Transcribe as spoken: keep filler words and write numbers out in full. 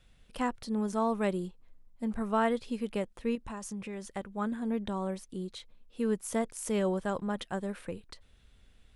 The captain was all ready, and provided he could get three passengers at one hundred dollars each, he would set sail without much other freight.